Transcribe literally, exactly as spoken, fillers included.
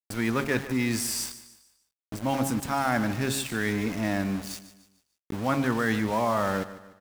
As we look at these, these moments in time and history and we wonder where you are,